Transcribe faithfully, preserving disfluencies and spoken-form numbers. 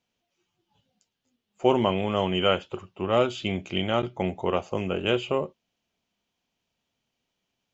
Forman una unidad estructural sinclinal con corazón de yeso